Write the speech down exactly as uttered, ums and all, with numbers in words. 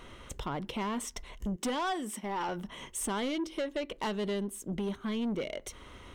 podcast does have scientific evidence behind it.